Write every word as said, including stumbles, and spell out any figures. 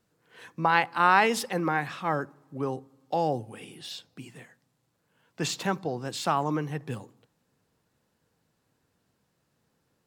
My eyes and my heart will always be there. This temple that Solomon had built.